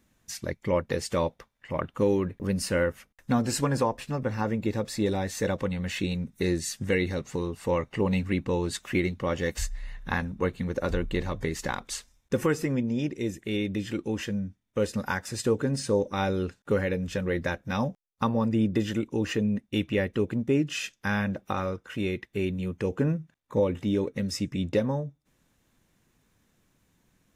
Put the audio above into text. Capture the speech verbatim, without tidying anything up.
It's like Claude Desktop, Claude Code, Windsurf. Now, this one is optional, but having GitHub C L I set up on your machine is very helpful for cloning repos, creating projects, and working with other GitHub-based apps. The first thing we need is a DigitalOcean personal access token, so I'll go ahead and generate that now. I'm on the DigitalOcean A P I token page, and I'll create a new token called D O M C P demo.